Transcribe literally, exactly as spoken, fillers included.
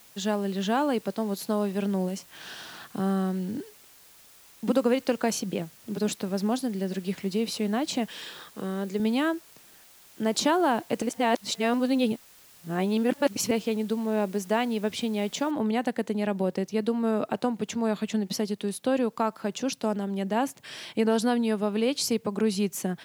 лежала-лежала, и потом вот снова вернулась. Буду говорить только о себе, потому что, возможно, для других людей все иначе. Для меня начало — это я не думаю об издании, вообще ни о чем. У меня так это не работает. Я думаю о том, почему я хочу написать эту историю, как хочу, что она мне даст. Я должна в нее вовлечься и погрузиться.